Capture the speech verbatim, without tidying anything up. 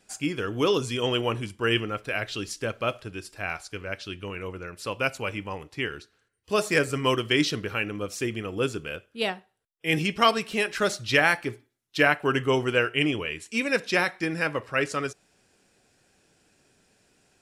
either. Will is the only one who's brave enough to actually step up to this task of actually going over there himself. That's why he volunteers. Plus, he has the motivation behind him of saving Elizabeth. Yeah. And he probably can't trust Jack if Jack were to go over there anyways. Even if Jack didn't have a price on his...